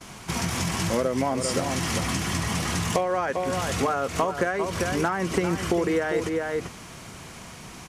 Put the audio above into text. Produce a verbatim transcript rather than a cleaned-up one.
What a monster. All right. All right. Well, okay. okay. nineteen forty-eight.